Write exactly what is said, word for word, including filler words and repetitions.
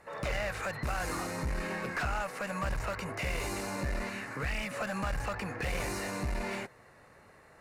Air for the bottle, a car for the motherfucking dead, rain for the motherfucking bands.